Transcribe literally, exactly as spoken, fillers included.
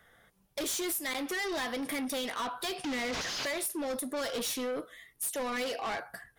Issues nine through eleven contain Optic Nerve's first multiple-issue story arc.